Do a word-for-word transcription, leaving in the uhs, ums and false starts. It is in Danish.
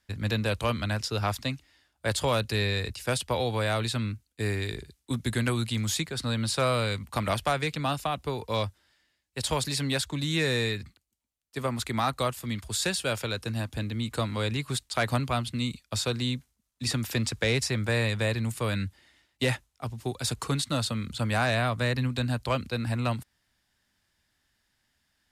med den der drøm, man altid har haft, ikke? Og jeg tror, at øh, de første par år, hvor jeg jo ligesom øh, begyndte at udgive musik og sådan noget, jamen så øh, kom der også bare virkelig meget fart på, og jeg tror også ligesom, jeg skulle lige... Øh, det var måske meget godt for min proces i hvert fald, at den her pandemi kom, hvor jeg lige kunne trække håndbremsen i, og så lige ligesom finde tilbage til, hvad, hvad er det nu for en... Ja, apropos, altså kunstner, som, som jeg er, og hvad er det nu, den her drøm, den handler om?